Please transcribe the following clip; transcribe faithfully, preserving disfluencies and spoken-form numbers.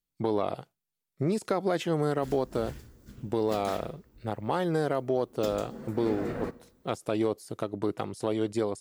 Была низкооплачиваемая работа, была нормальная работа, был, вот, остается как бы там свое дело